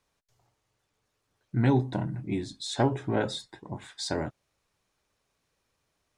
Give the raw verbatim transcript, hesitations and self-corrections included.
Milton is southwest of Saratoga.